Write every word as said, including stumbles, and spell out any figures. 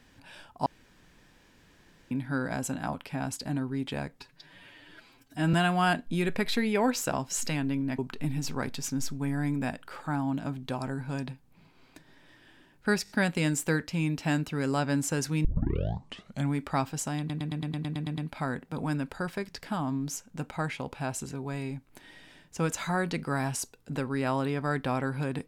her as an outcast and a reject. And then I want you to picture yourself standing next in his righteousness, wearing that crown of daughterhood. First Corinthians thirteen, ten through eleven says, we and we prophesy in, in, in, in part, but when the perfect comes, the partial passes away. So it's hard to grasp the reality of our daughterhood